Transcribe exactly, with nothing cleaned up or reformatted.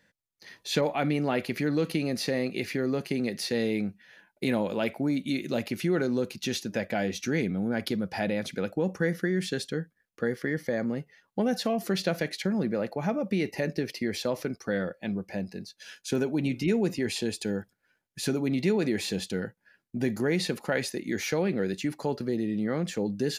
So, I mean, like if you're looking and saying, if you're looking at saying, you know, like we, like if you were to look just at that guy's dream, and we might give him a pat answer, be like, well, pray for your sister, pray for your family. Well, that's all for stuff externally. Be like, well, how about be attentive to yourself in prayer and repentance, so that when you deal with your sister, so that when you deal with your sister, the grace of Christ that you're showing her, that you've cultivated in your own soul, this